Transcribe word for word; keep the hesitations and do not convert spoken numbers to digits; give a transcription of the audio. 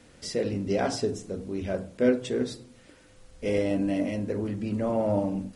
selling the assets that we had purchased, and and there will be no